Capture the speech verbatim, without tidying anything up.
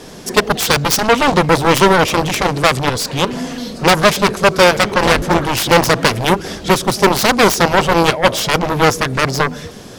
Potrzeby samorządu, bo złożyły osiemdziesiąt dwa wnioski na właśnie kwotę taką, jak fundusz nam zapewnił. W związku z tym żaden samorząd nie odszedł, mówiąc tak bardzo